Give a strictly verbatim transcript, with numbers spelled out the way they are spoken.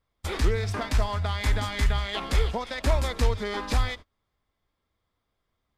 Respect all die, die, die. Won't they cover to the China?